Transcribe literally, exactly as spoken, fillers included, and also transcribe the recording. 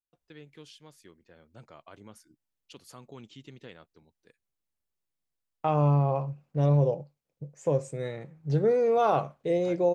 って勉強しますよみたいな、なんかあります？ちょっと参考に聞いてみたいなって思って。ああ、なるほど。そうですね。自分は英はい。語